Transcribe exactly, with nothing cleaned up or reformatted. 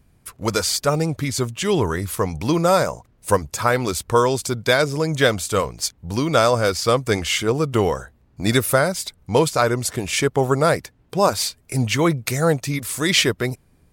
with a stunning piece of jewelry from Blue Nile. From timeless pearls to dazzling gemstones, Blue Nile has something she'll adore. Need it fast? Most items can ship overnight. Plus, enjoy guaranteed free shipping